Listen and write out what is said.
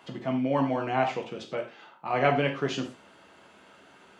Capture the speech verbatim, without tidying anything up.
to become more and more natural to us. But like I've been a Christian